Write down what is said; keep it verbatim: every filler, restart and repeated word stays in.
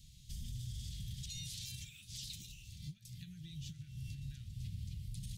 What am I being shot at from now?